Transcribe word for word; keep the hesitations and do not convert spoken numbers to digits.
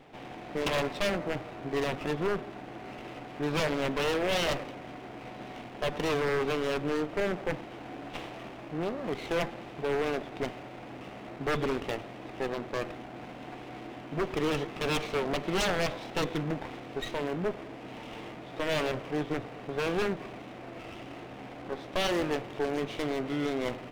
Финансенко, берем физу, вязание боевое, отрезал за ней одну иконку, ну и все довольно-таки бодренько, скажем так. Бук режет хорошо. Материал у нас, кстати, бук, сушеный бук. Устанавливаем фрезу зажим, поставили по уменьшению биения